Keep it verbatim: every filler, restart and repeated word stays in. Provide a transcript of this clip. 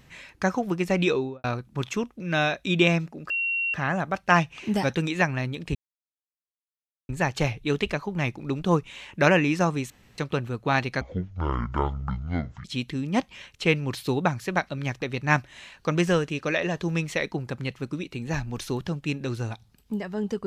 Ca khúc với cái giai điệu uh, một chút uh, e đê em cũng khá là bắt tai. Dạ. Và tôi nghĩ rằng là những thính giả trẻ yêu thích ca khúc này cũng đúng thôi. Đó là lý do vì trong tuần vừa qua thì ca khúc này đang đứng ở vị trí thứ nhất trên một số bảng xếp hạng âm nhạc tại Việt Nam. Còn bây giờ thì có lẽ là Thu Minh sẽ cùng cập nhật với quý vị thính giả một số thông tin đầu giờ ạ. Dạ vâng, thưa quý